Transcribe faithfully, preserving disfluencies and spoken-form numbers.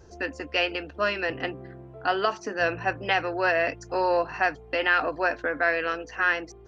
participants have gained employment, and a lot of them have never worked or have been out of work for a very long time.